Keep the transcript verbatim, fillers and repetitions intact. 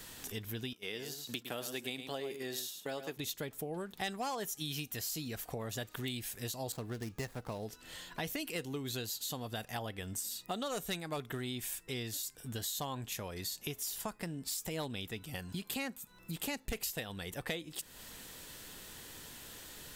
It really is, because the gameplay is relatively straightforward. And while it's easy to see, of course, that Grief is also really difficult, I think it loses some of that elegance. Another thing about Grief is the song choice. It's fucking Stalemate again. You can't, you can't pick Stalemate, okay?